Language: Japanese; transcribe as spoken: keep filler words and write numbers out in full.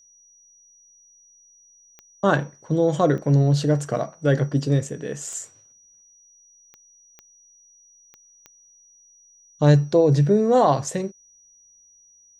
はい。この春、このしがつから大学いちねん生です。あえっと、自分は専、